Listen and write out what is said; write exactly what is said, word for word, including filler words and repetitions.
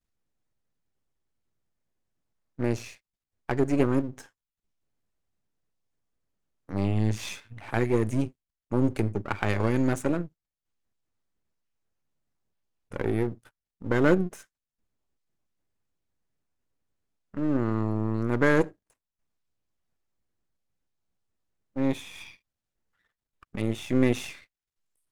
ماشي. الحاجة دي جماد. ماشي. الحاجة دي ممكن تبقى حيوان مثلا. طيب. بلد. مم. نبات. ماشي. ماشي ماشي.